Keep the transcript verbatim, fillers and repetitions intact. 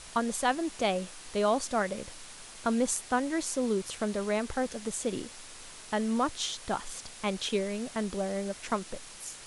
On the seventh day they all started, amidst thunderous salutes from the ramparts of the city, and much dust, and cheering and blaring of trumpets.